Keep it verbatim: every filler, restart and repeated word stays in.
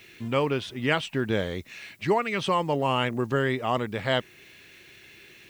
notice yesterday. Joining us on the line, we're very honored to have